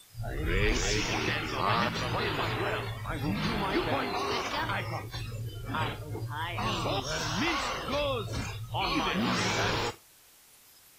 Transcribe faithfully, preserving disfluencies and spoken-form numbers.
This is hard. I will do my best. I promise. I will hire. Where meat goes on my hand.